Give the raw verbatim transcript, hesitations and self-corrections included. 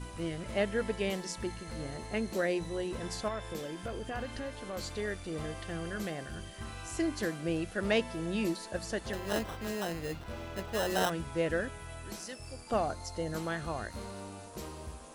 Then Edra began to speak again, and gravely and sorrowfully, but without a touch of austerity in her tone or manner, censured me for making use of such a wonderful language and for allowing bitter, resentful thoughts to enter my heart.